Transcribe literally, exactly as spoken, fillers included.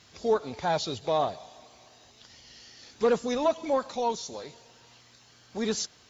important passes by. But if we look more closely, we discover